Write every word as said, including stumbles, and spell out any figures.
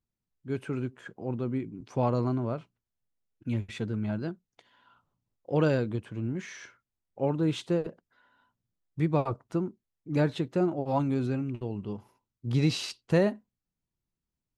Götürdük. Orada bir fuar alanı var yaşadığım yerde. Oraya götürülmüş. Orada işte bir baktım. Gerçekten o an gözlerim doldu. Girişte